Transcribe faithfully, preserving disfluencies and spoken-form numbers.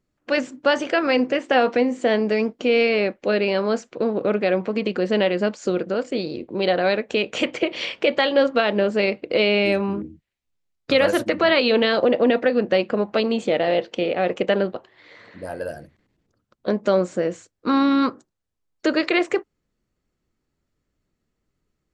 Pues básicamente estaba pensando en que podríamos o- orgar un poquitico de escenarios absurdos y mirar a ver qué, qué, te- qué tal nos va, no sé. Sí, Em, sí, me quiero parece hacerte muy por bien. ahí una, una, una pregunta ahí como para iniciar, a ver qué, a ver qué tal nos va. Dale, dale. Entonces, mm, ¿tú qué crees que